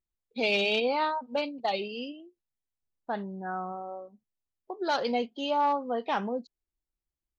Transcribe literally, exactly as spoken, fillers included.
Thế bên đấy phần ờ, phúc lợi này kia với cả môi trường